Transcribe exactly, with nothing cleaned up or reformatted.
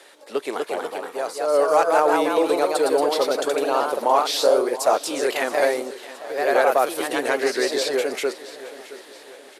Looking like, looking like, like yeah. So right now we're building up to a launch on the twenty-ninth of March, so it's our teaser campaign. We had about fifteen hundred registered interest.